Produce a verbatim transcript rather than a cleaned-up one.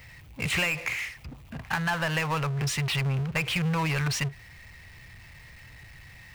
It's like another level of lucid dreaming. Like, you know you're lucid